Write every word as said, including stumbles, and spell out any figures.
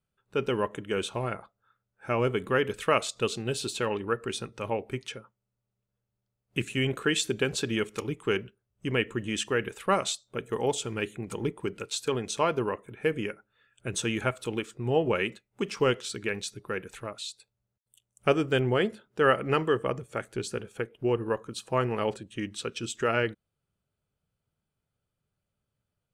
that the rocket goes higher. However, greater thrust doesn't necessarily represent the whole picture. If you increase the density of the liquid, you may produce greater thrust, but you're also making the liquid that's still inside the rocket heavier, and so you have to lift more weight, which works against the greater thrust. Other than weight, there are a number of other factors that affect water rockets' final altitude, such as drag,